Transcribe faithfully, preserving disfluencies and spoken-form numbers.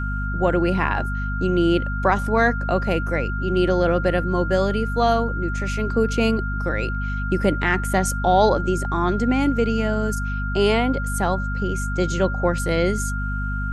What do we have? You need breath work. Okay, great. You need a little bit of mobility flow, nutrition coaching. Great. You can access all of these on-demand videos and self-paced digital courses